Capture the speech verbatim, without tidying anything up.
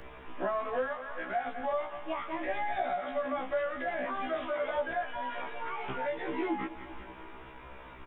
Around the world? In basketball? Yeah. Yeah, that's one of my favorite games. You know something about that? Thank you.